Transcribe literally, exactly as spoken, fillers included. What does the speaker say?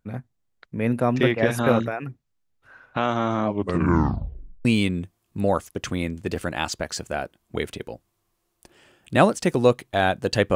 ना, मेन काम तो ठीक है, गैस पे हाँ। होता है ना। हाँ हाँ हाँ, वो तो है। Clean morph between the different aspects of that wavetable. Now let's take a look at the type